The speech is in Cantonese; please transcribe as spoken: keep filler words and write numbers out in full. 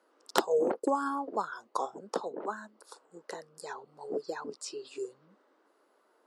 土瓜灣港島灣附近有無幼稚園？